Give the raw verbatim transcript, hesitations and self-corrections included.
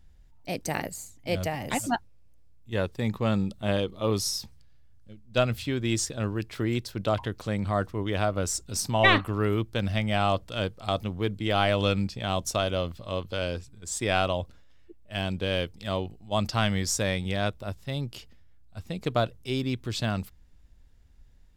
It does. It yeah, does. I, yeah, I think when I, I was I've done a few of these uh, retreats with Doctor Klinghardt where we have a, a smaller yeah. group and hang out uh, out in Whidbey Island, you know, outside of of uh, Seattle. And uh, you know, one time he was saying, "Yeah, I think I think about eighty percent